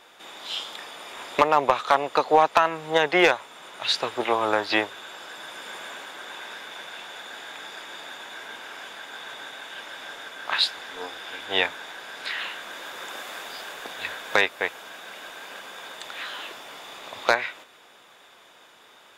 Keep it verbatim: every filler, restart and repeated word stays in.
menambahkan kekuatannya dia. Astagfirullahaladzim. Astagfirullahaladzim. Ya. Ya, baik, baik. Oke.